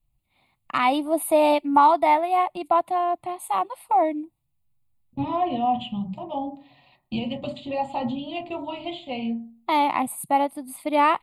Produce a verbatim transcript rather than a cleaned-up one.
Aí você molda ela e, a- e bota pra assar no forno. Ai, ótimo, tá bom. E aí depois que tiver assadinha é que eu vou e recheio. É, aí você espera tudo esfriar.